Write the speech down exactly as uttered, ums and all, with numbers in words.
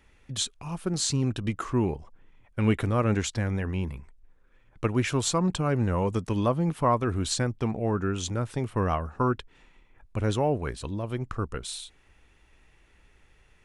Words often seem to be cruel, and we cannot understand their meaning. But we shall sometime know that the loving Father who sent them orders nothing for our hurt, but has always a loving purpose.